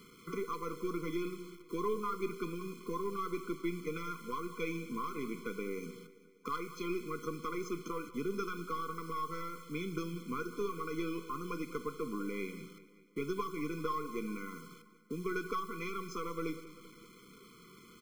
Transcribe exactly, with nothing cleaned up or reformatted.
அவர் கூறுகையில், கொரோனாவிற்கு முன் கொரோனாவிற்கு பின் என வாழ்க்கை மாறிவிட்டது. காய்ச்சல் மற்றும் தலை சுற்றல் இருந்ததன் காரணமாக மீண்டும் மருத்துவமனையில் அனுமதிக்கப்பட்டு உள்ளேன். எதுவாக இருந்தால் என்ன, உங்களுக்காக நேரம் செலவழி